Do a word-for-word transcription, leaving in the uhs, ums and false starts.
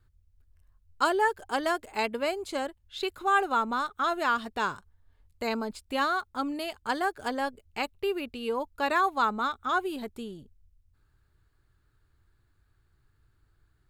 અલગ અલગ ઍડવેન્ચર શીખવાડવામાં આવ્યા હતા, તેમજ ત્યાં અમને અલગ અલગ ઍક્ટિવિટીઓ કરાવવામાં આવી હતી.